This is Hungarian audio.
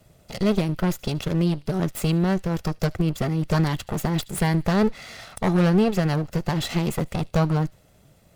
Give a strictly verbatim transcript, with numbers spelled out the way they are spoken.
Legyen Kaszkincs a Népdal címmel tartottak népzenei tanácskozást Zentán, ahol a népzeneoktatás helyzetét taglalták.